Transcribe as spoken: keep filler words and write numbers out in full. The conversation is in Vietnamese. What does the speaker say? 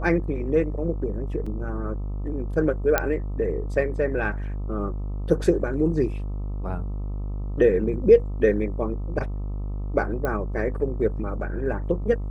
Anh thì nên có một buổi nói chuyện, ờ, ừm, thân mật với bạn ấy để xem xem là, ờ, thực sự bạn muốn gì, Vâng. để mình biết, để mình còn đặt bạn vào cái công việc mà bạn làm tốt nhất.